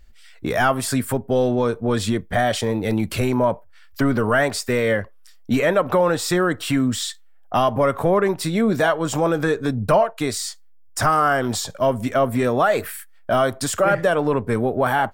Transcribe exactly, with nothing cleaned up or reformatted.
Yeah, obviously football was, was your passion, and you came up through the ranks there. You end up going to Syracuse, uh, but according to you, that was one of the, the darkest times of, of your life. Uh, describe that a little bit. What, what happened?